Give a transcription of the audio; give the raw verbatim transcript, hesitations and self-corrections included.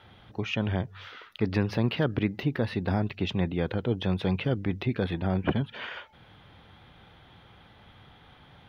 Question है कि जनसंख्या वृद्धि का सिद्धांत किसने दिया था? तो जनसंख्या वृद्धि का सिद्धांत फ्रेंड्स